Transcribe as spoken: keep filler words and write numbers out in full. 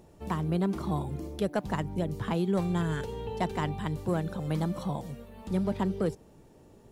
การแม่น้ำของเกี่ยวกับการเตือนภัยล่วงหน้าจากการพันป่วนของแม่น้ำของยังบ่ทันเปิด